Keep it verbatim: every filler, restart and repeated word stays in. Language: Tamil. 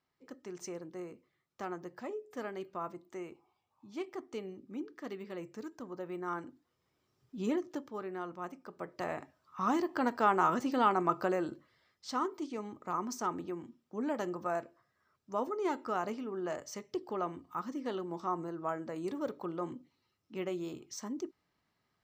இயக்கத்தில் சேர்ந்து தனது கைத்திறனை பாவித்து இயக்கத்தின் மின்கருவிகளை திருத்த உதவினான். ஈழத்து போரினால் பாதிக்கப்பட்ட ஆயிரக்கணக்கான அகதிகளான மக்களில் சாந்தியும் ராமசாமியும் உள்ளடங்குவர். வவுனியாவுக்கு அருகில் உள்ள செட்டிக்குளம் அகதிகள் முகாமில் வாழ்ந்த இருவருக்குள்ளும் இடையே சந்தி